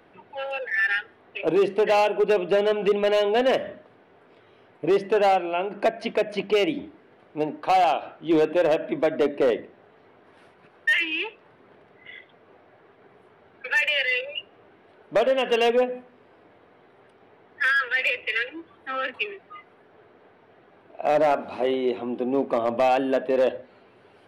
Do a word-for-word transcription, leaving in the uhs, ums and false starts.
रिश्तेदार को जब जन्मदिन मनाएंगे ना, रिश्तेदार लंग कच्ची कच्ची केरी मैंने खाया, यू है तेरा हैप्पी बर्थडे केक। बड़े बड़े ना चले गए? हाँ बड़े चले और क्यों? अरे भाई हम तो नू कहाँ बा, अल्लाह तेरे